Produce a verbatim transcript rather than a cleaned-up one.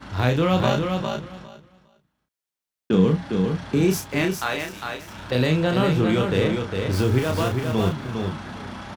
Hyderabad H N I তেলেংগানাৰ জৰিয়তে Zaheerabad node